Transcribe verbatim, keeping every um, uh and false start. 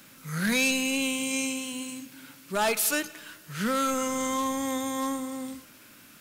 Green, right foot, room.